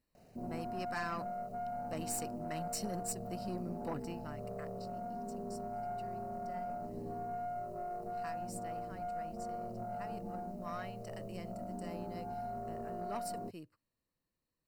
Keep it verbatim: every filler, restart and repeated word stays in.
maybe about basic maintenance of the human body, like actually eating something during the day, how you stay hydrated, how you unwind at the end of the day. You know, a lot of people